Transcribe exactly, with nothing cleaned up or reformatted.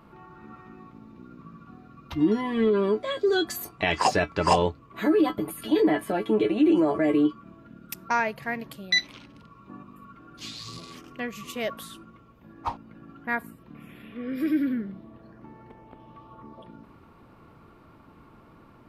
Mmm, that looks... acceptable. Hurry up and scan that so I can get eating already. I kinda can't. There's your chips. Half.